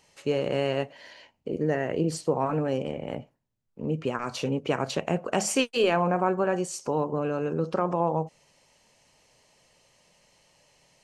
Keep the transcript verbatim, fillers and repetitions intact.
il, il suono e mi piace, mi piace. È- eh sì, è una valvola di sfogo, lo, lo trovo